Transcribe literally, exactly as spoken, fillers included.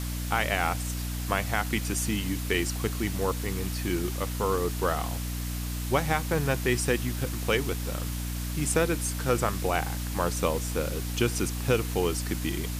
I asked, my happy-to-see-you face quickly morphing into a furrowed brow. What happened that they said you couldn't play with them? He said it's because I'm black, Marcel said, just as pitiful as could be.